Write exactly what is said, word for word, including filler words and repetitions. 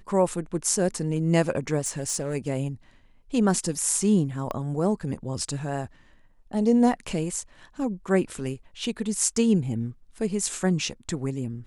Crawford would certainly never address her so again. He must have seen how unwelcome it was to her, and in that case how gratefully she could esteem him for his friendship to William.